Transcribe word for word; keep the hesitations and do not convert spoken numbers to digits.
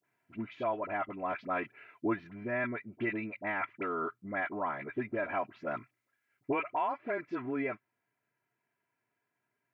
we saw what happened last night was them getting after Matt Ryan. I think that helps them. But offensively,